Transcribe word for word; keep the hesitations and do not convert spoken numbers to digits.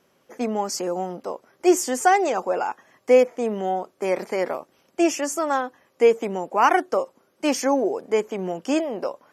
décimo segundo， 第十三年会了 décimo tercero， 第十四呢 décimo cuarto， 第十五 décimo quinto，